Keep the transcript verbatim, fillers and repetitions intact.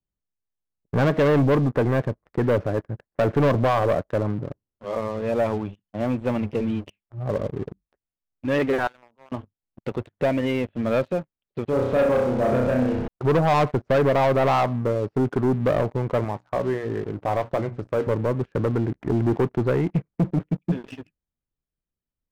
انا كمان برضو التجميع كانت كده ساعتها في ألفين وأربعة بقى الكلام ده. اه يا لهوي ايام الزمن الجميل. على أبيض. نرجع على موضوعنا، انت كنت بتعمل ايه في المدرسه؟ كنت بتروح السايبر وبعدين تعمل ايه؟ بروح اقعد في السايبر، اقعد العب سلك رود بقى وكونكر مع اصحابي اللي اتعرفت عليهم في السايبر برضه، الشباب اللي, اللي بيكتوا زيي.